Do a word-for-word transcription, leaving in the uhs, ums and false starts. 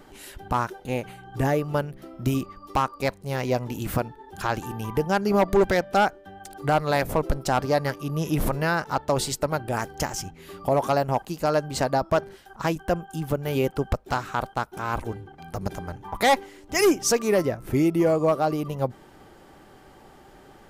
pakai diamond di paketnya yang di event kali ini dengan lima puluh peta dan level pencarian yang ini eventnya atau sistemnya gacha sih. Kalau kalian hoki kalian bisa dapat item eventnya yaitu peta harta karun teman-teman. Oke, jadi segini aja video gua kali ini nge